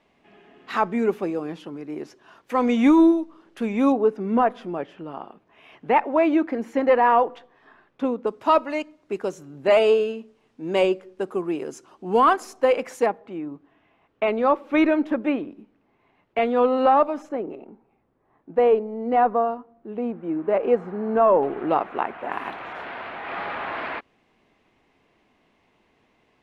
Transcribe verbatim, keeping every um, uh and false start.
how beautiful your instrument is. From you to you with much, much love. That way you can send it out to the public because they make the careers. Once they accept you and your freedom to be and your love of singing, they never leave you. There is no love like that.